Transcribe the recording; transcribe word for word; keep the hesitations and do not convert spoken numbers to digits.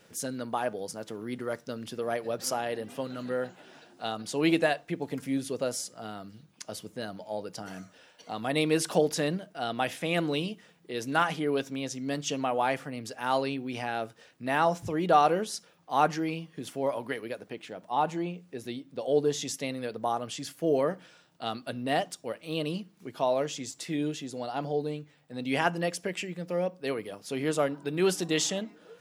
send them Bibles, and I have to redirect them to the right website and phone number. Um, so we get that people confused with us, um, us with them all the time. Uh, my name is Colton. Uh, my family is not here with me. As he mentioned, my wife, her name's Allie. We have now three daughters. Audrey, who's four. Oh, great, we got the picture up. Audrey is the, the oldest. She's standing there at the bottom. She's four. Um, Annette, or Annie, we call her. She's two. She's the one I'm holding. And then do you have the next picture you can throw up? There we go. So here's our the newest addition.